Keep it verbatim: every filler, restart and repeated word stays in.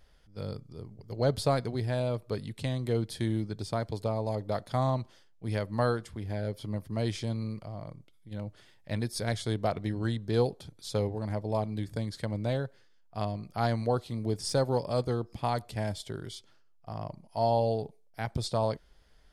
the, the, the website that we have, but you can go to the disciples dialogue dot com. We have merch. We have some information, uh, you know, and it's actually about to be rebuilt. So we're going to have a lot of new things coming there. Um, I am working with several other podcasters, um, all apostolic